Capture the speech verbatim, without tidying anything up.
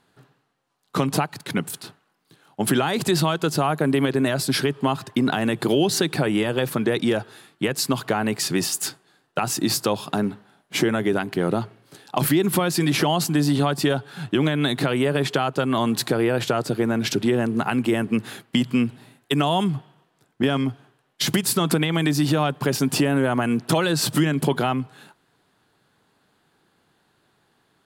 Kontakt knüpft. Und vielleicht ist heute der Tag, an dem ihr den ersten Schritt macht in eine große Karriere, von der ihr jetzt noch gar nichts wisst. Das ist doch ein schöner Gedanke, oder? Auf jeden Fall sind die Chancen, die sich heute hier jungen Karrierestartern und Karrierestarterinnen, Studierenden, Angehenden bieten, enorm. Wir haben Spitzenunternehmen, die sich hier heute präsentieren. Wir haben ein tolles Bühnenprogramm.